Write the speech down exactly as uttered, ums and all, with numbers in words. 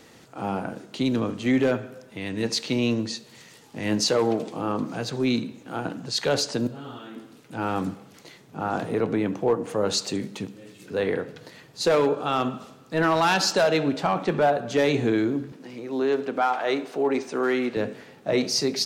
uh, kingdom of Judah and its kings. And so um, as we uh, discuss tonight, um, uh, it'll be important for us to, to measure there. So um, in our last study, we talked about Jehu. He lived about eight forty-three to eight sixteen.